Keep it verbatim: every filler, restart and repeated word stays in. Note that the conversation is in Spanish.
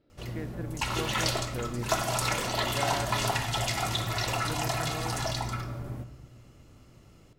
que ser mis cosas, dormir,